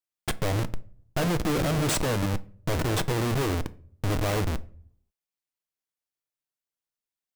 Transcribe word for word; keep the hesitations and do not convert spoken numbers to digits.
from and with the understanding of His holy word, the Bible.